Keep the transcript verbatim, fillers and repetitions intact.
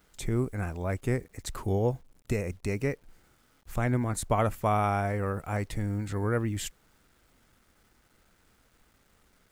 too, and I like it. It's cool. I dig it. Find them on Spotify or iTunes or wherever you